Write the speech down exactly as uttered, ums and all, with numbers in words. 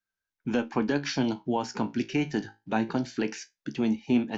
The production was complicated by conflicts between him and